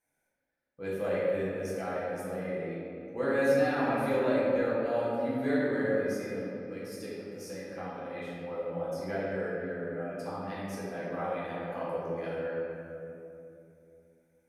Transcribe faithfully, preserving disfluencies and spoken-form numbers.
with, like, th this guy and this lady. Whereas now, I feel like they're all you very rarely see them, like, stick with the same combination more than once. You got your your, uh, Tom Hanks and Meg Ryan have a couple together.